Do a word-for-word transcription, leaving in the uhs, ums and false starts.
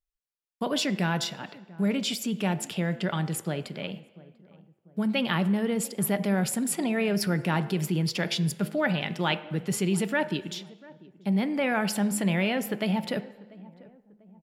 What was your God shot? Where did you see God's character on display today? One thing I've noticed is that there are some scenarios where God gives the instructions beforehand, like with the cities of refuge. And then there are some scenarios that they have to